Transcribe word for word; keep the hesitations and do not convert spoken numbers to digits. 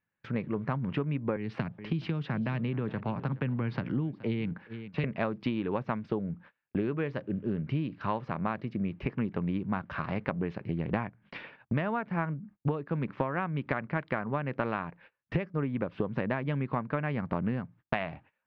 ทรอนิกรวมทั้งผมเชื่อมีบริษัทที่เชี่ยวชาญด้านนี้โดยเฉพาะทั้งเป็นบริษัทลูกเองเช่น แอล จี หรือว่า Samsung หรือบริษัทอื่นๆที่เขาสามารถที่จะมีเทคโนโลยีตรงนี้มาขายให้กับบริษัทใหญ่ๆได้แม้ว่าทาง World Economic Forum มีการคาดการณ์ว่าในตลาดเทคโนโลยีแบบสวมใส่ได้ยังมีความก้าวหน้าอย่างต่อเนื่องแต่